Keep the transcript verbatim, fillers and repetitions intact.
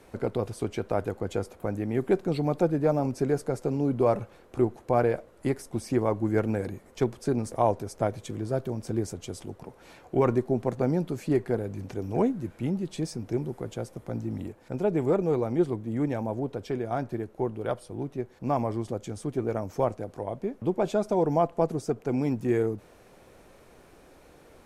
Ca toată societatea cu această pandemie. Eu cred că în jumătate de an am înțeles că asta nu e doar preocuparea exclusivă a guvernării. Cel puțin în alte state civilizate au înțeles acest lucru. Ori de comportamentul fiecare dintre noi depinde ce se întâmplă cu această pandemie. Într-adevăr, noi la mijloc de iunie am avut acele antirecorduri absolute. N-am ajuns la cinci sute, dar eram foarte aproape. După aceasta au urmat patru săptămâni de